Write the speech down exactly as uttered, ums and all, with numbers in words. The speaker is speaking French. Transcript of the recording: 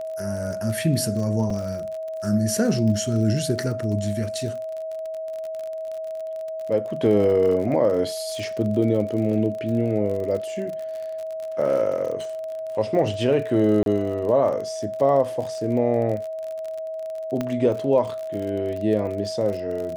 Un, un film, ça doit avoir euh, un message ou ça doit juste être là pour divertir? Bah écoute, euh, moi, euh, si je peux te donner un peu mon opinion euh, là-dessus, euh, franchement, je dirais que voilà, c'est pas forcément obligatoire qu'il y ait un message euh,